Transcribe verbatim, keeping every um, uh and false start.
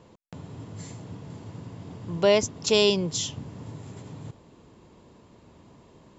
best change